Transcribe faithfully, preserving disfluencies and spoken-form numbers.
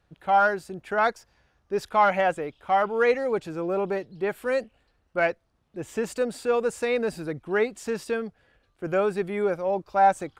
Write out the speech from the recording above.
cars and trucks. This car has a carburetor, which is a little bit different, but the system's still the same. This is a great system for those of you with old classic